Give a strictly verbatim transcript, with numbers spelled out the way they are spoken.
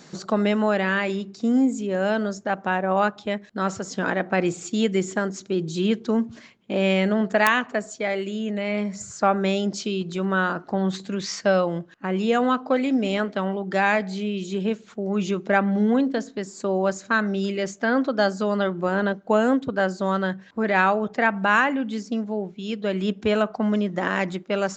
Vamos comemorar aí quinze anos da paróquia Nossa Senhora Aparecida e Santo Expedito. É, não trata-se ali, né, somente de uma construção. Ali é um acolhimento, é um lugar de, de refúgio para muitas pessoas, famílias, tanto da zona urbana quanto da zona rural. O trabalho desenvolvido ali pela comunidade, pelas